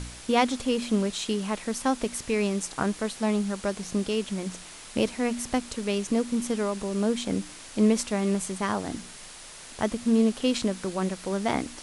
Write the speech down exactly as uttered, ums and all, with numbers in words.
The agitation which she had herself experienced on first learning her brother's engagement made her expect to raise no considerable emotion in Mister and Missus Allen by the communication of the wonderful event.